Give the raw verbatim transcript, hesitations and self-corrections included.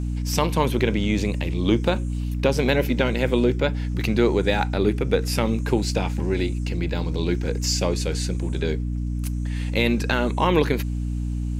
Sometimes we're going to be using a looper. Doesn't matter if you don't have a looper, we can do it without a looper, but some cool stuff really can be done with a looper. It's so, so simple to do. And um, I'm looking for